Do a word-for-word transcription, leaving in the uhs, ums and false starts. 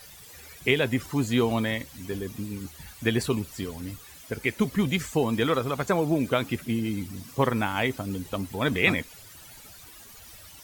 e la diffusione delle, delle soluzioni. Perché tu più diffondi, allora se la facciamo ovunque, anche i fornai fanno il tampone, bene,